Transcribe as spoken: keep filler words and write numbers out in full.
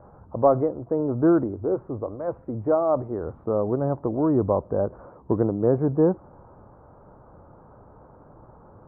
about getting things dirty. This is a messy job here, so we're going to have to worry about that. We're going to measure this.